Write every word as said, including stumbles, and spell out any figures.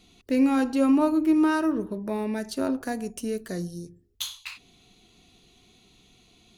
Ping ot jo mogo gimaro ruko bongo macol ka gitye ka yik.